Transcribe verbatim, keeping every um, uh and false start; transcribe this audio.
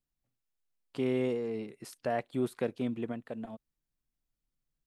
के stack use करके implement करना होता